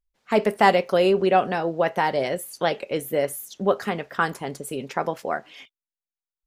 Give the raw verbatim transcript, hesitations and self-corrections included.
hypothetically, we don't know what that is. Like, is this, what kind of content is he in trouble for?